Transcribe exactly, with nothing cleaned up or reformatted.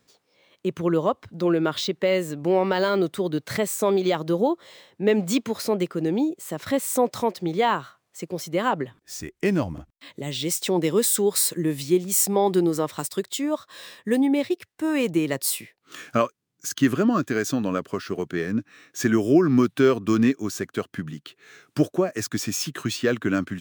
Et pour l'Europe, dont le marché pèse bon an mal an autour de mille trois cents milliards d'euros, même dix pour cent d'économie, ça ferait cent trente milliards. C'est considérable. C'est énorme. La gestion des ressources, le vieillissement de nos infrastructures, le numérique peut aider là-dessus. Alors, ce qui est vraiment intéressant dans l'approche européenne, c'est le rôle moteur donné au secteur public. Pourquoi est-ce que c'est si crucial que l'impulsion